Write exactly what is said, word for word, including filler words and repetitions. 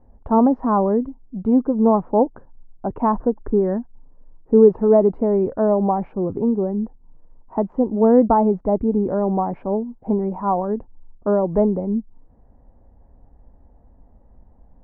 Thomas Howard, Duke of Norfolk, a Catholic peer, who is hereditary Earl Marshal of England, had sent word by his deputy Earl Marshal, Henry Howard, Earl Bendon,